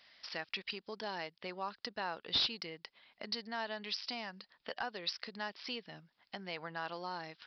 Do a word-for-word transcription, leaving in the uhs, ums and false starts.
After people died, they walked about as she did, and did not understand that others could not see them, and they were not alive.